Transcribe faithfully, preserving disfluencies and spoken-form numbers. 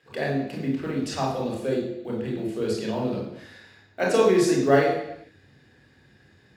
and can be pretty tough on the feet when people first get onto them. That's obviously great